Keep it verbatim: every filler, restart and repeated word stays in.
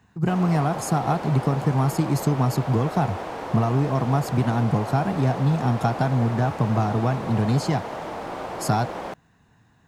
Gibran mengelak saat dikonfirmasi isu masuk Golkar melalui ormas binaan Golkar, yakni Angkatan Muda Pembaharuan Indonesia. Saat